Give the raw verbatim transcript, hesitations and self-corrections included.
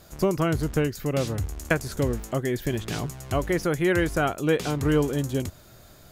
Sometimes it takes forever. That's discovered. Okay, it's finished now. Okay, so here is a lit Unreal Engine.